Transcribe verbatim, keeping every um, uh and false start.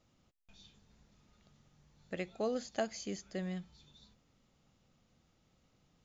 приколы с таксистами